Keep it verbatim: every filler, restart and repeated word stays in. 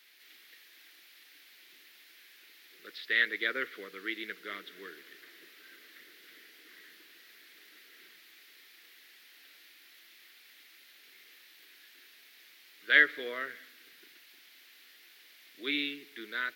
Let's stand together for the reading of God's Word. Therefore, we do not